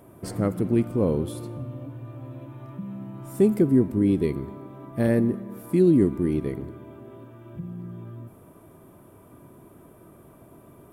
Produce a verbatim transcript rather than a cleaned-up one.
eyes comfortably closed. Think of your breathing and feel your breathing.